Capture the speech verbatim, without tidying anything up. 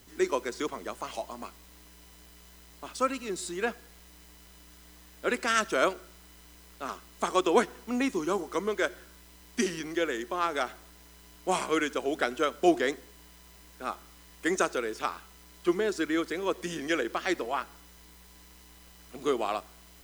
呢個嘅小朋友返學啊嘛。啊，所以呢件事咧，有啲家長啊發覺到，喂，咁呢度有個咁樣嘅電嘅籬笆㗎，哇！佢哋就好緊張，報警啊！警察就嚟查，做咩事你要整一個電嘅籬笆喺度啊？咁佢話啦，